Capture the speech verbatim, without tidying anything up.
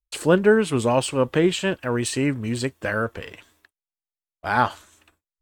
Flinders was also a patient and received music therapy. Wow.